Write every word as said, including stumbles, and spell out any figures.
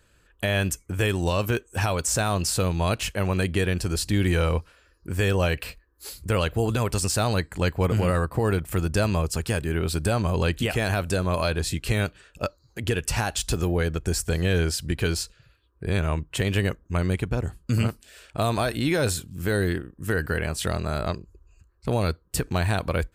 and they love it how it sounds so much. And when they get into the studio, they like they're like, well, no, it doesn't sound like like what mm-hmm. what I recorded for the demo. It's like, yeah, dude, it was a demo. Like you yeah. can't have demo-itis. You can't uh, get attached to the way that this thing is because, you know, changing it might make it better. Mm-hmm. Right? Um, I, you guys, very very great answer on that. I'm, I don't want to tip my hat, but I